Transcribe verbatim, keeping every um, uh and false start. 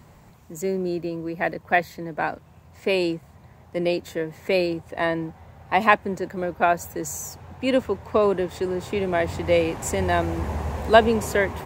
Zoom meeting, we had a question about faith, the nature of faith, and I happened to come across this beautiful quote of Srila Sridhar Maharaj today. It's in um, Loving Search